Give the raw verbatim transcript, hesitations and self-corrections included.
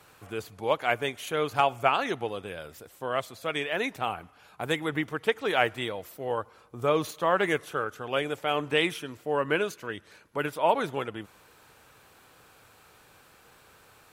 This book, I think, shows how valuable it is for us to study at any time. I think it would be particularly ideal for those starting a church or laying the foundation for a ministry, but it's always going to be